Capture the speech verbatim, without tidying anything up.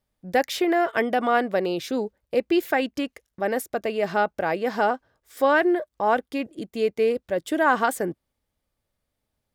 दक्षिण अण्डमान वनेषु एपिऴैटिक् वनस्पतयः प्रायः फर्न्, आर्किड् इत्येते प्रचुराः सन्ति।